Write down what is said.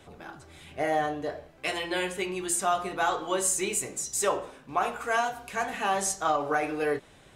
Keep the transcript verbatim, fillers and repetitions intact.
about. And and another thing he was talking about was seasons. So Minecraft kind of has a regular